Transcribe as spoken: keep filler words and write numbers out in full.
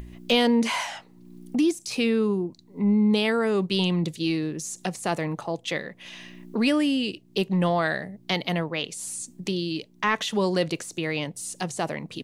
And these two narrow-beamed views of Southern culture really ignore and, and erase the actual lived experience of Southern people.